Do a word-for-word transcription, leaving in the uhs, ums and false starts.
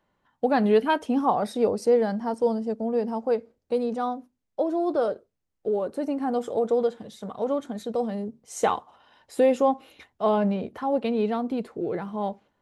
我感觉它挺好的，是有些人他做那些攻略，他会给你一张欧洲的，我最近看都是欧洲的城市嘛，欧洲城市都很小，所以说，呃，你他会给你一张地图，然后